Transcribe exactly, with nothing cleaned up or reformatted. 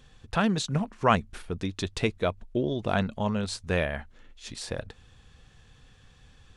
"The time is not ripe for thee to take up all thine honours there," she said.